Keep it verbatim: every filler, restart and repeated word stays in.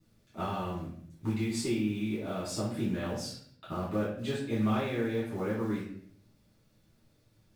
Um, we do see uh, some females, uh, but just in my area, for whatever reason,